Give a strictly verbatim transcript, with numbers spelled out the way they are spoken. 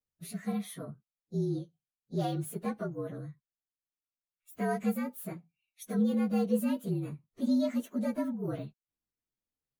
Уже хорошо, и я им сыта по горло. Стало казаться, что мне надо обязательно переехать куда-то в горы.